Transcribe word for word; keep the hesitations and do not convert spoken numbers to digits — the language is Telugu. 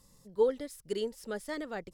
Golders green శ్మశానవాటిక